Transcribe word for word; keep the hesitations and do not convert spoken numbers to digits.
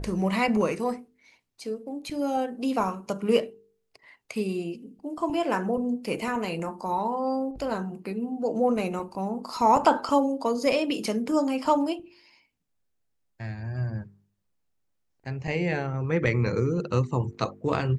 thử một hai buổi thôi, chứ cũng chưa đi vào tập luyện. Thì cũng không biết là môn thể thao này nó có, tức là một cái bộ môn này nó có khó tập không, có dễ bị chấn thương hay không ấy. À, anh thấy ờ, mấy bạn nữ ở phòng tập của anh